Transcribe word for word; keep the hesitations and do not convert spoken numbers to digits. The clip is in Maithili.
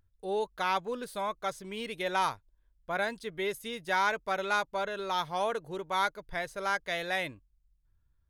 ओ काबुलसँ कश्मीर गेलाह, परञ्च बेसी जाड़ पड़ला पर लाहौर घुरबाक फैसला कयलनि।